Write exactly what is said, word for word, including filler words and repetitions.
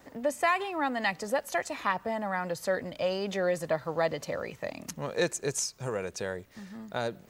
The sagging around the neck, does that start to happen around a certain age, or is it a hereditary thing? Well, it's, it's hereditary. Mm-hmm. uh,